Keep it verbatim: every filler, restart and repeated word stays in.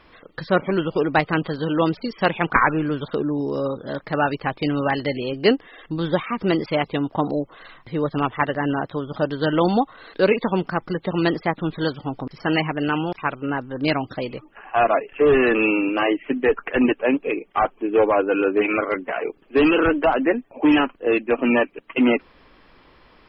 كسرحلو زخلو بايتان تزهلوم سي سرحم كعبيلو زخلو كبابيتاتين مبالدة ليجن بزحات من إسياتهم كمو هو تمام حرق عنا تو زخلو زلومو ريتهم كابلتهم من إسياتهم سلزخونكم سنة هبنامو حرنا بميرون خيلي حراي سن ناي سدت كأنت أنت عاد زوبا زل زي من رجعيو زي من رجع جن كوينات دخلنا كمية